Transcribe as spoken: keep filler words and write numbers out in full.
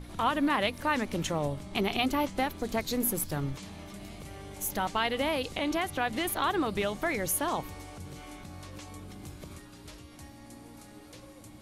automatic climate control, and an anti-theft protection system. Stop by today and test drive this automobile for yourself.